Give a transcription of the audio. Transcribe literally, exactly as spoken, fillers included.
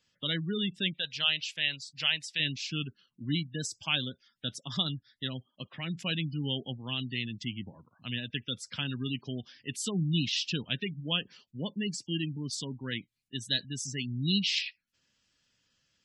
But I really think that Giants fans, Giants fans should read this pilot that's on, you know, a crime-fighting duo of Ron Dayne and Tiki Barber. I mean, I think that's kind of really cool. It's so niche, too. I think what what makes Bleeding Blue so great is that this is a niche